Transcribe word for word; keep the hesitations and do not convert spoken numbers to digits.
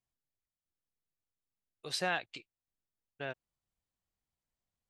O sea, que,